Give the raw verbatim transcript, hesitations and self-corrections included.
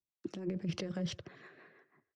Da gebe ich dir recht.